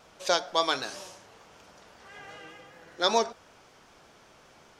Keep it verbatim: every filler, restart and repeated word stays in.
සක් පමණ. නමුත්